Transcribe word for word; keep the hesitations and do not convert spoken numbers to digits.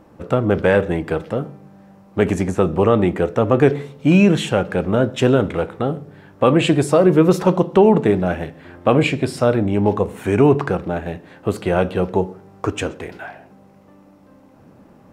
मैं बैर नहीं करता, मैं किसी के साथ बुरा नहीं करता, मगर ईर्ष्या करना, जलन रखना, परमेश्वर की सारी व्यवस्था को तोड़ देना है, परमेश्वर के सारे नियमों का विरोध करना है, उसकी आज्ञा को कुचल देना है।